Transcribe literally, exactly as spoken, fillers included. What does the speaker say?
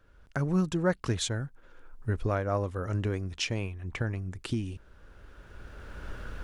"I will directly, sir," replied Oliver, undoing the chain and turning the key.